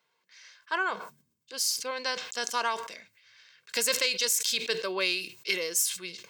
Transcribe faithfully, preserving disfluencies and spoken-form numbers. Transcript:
I don't know. Just throwing that, that thought out there. Because if they just keep it the way it is, we